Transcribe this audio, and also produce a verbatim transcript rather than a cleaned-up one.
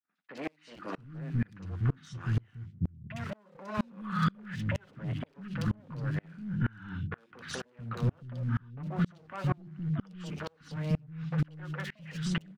Апостол Павел создал свои автобиографические